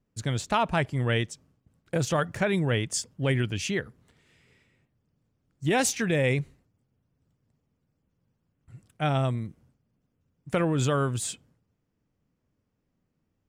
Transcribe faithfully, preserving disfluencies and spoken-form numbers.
is going to stop hiking rates and start cutting rates later this year. Yesterday, um, Federal Reserve's